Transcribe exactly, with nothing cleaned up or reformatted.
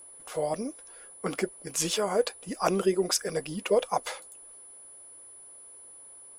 worden und gibt mit Sicherheit die Anregungsenergie dort ab.